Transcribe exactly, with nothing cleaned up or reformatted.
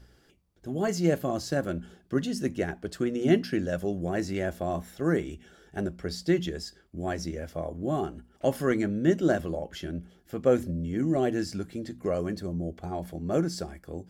The Y Z F R seven bridges the gap between the entry-level Y Z F R three and the prestigious Y Z F R one, offering a mid-level option for both new riders looking to grow into a more powerful motorcycle